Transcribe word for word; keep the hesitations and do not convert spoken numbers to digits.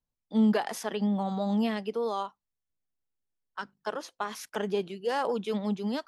nggak sering ngomongnya gitu loh. Ak- Terus pas kerja juga ujung-ujungnya